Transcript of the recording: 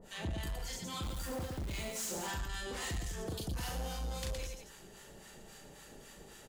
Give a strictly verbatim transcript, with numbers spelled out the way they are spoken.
I just wanna come and try. I won't waste